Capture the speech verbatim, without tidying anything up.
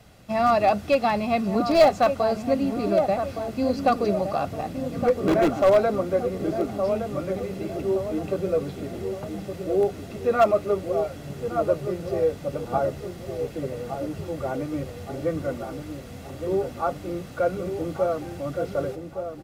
और अब के गाने हैं, मुझे ऐसा पर्सनली फील होता है कि उसका कोई मुकाबला नहीं। मेरा सवाल है मंदाकिनी, सवाल है मंदाकिनी जी जो इनका जो लव स्टोरी वो कितना मतलब मतलब दिल से मतलब हार्ट होते हैं उसको गाने में प्रेजेंट करना, तो आप कल उनका उनका उनका